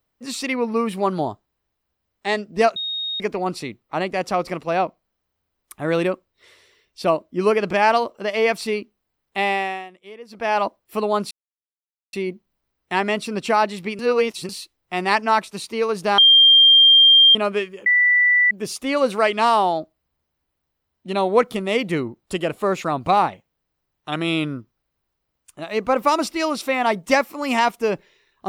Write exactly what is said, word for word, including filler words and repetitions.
Kansas City will lose one more. And they'll get the one seed. I think that's how it's going to play out. I really do. So you look at the battle of the A F C, and it is a battle for the one seed. And I mentioned the Chargers beating the Leafs, and that knocks the Steelers down. You know, the the Steelers right now, you know, what can they do to get a first-round bye? I mean, but if I'm a Steelers fan, I definitely have to,